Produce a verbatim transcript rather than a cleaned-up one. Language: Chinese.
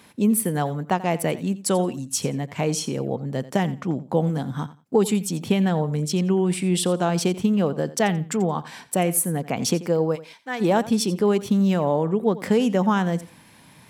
因此呢，我们大概在一周以前呢，开启了我们的赞助功能哈。过去几天呢，我们已经陆陆续续收到一些听友的赞助啊，再一次呢，感谢各位。那也要提醒各位听友，如果可以的话呢，